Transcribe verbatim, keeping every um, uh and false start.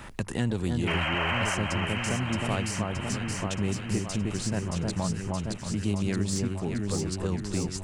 At the end of a year, I sent him seventy-five smartphones, which made fifteen percent on his money. He gave me a receipt for it, but was ill pleased.